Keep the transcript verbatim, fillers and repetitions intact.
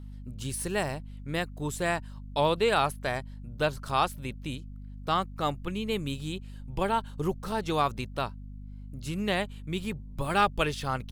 जिसलै में कुसै औह्दे आस्तै दरखास्त दित्ती तां कंपनी ने मिगी बड़ा रुक्खा जवाब दित्ता जि'न्नै मिगी बड़ा परेशान कीता।